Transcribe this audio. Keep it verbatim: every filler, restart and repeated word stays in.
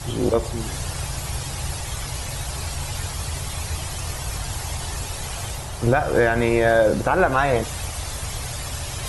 Exatamente. لا يعني آه، بتعلق معايا يعني.